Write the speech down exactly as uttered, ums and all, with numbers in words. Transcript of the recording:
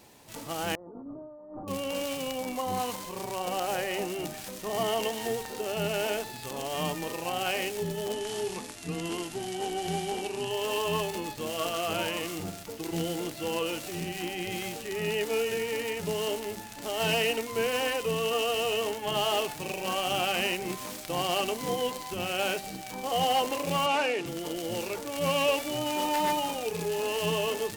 Dann muss es am Rhein nur geboren